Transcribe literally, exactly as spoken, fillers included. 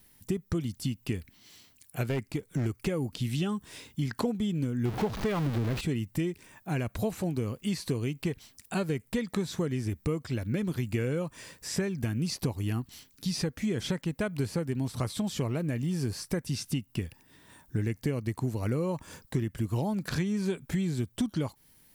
politique. Avec le chaos qui vient, il combine le court terme de l'actualité à la profondeur historique avec, quelles que soient les époques, la même rigueur, celle d'un historien qui s'appuie à chaque étape de sa démonstration sur l'analyse statistique. Le lecteur découvre alors que les plus grandes crises puisent toute leur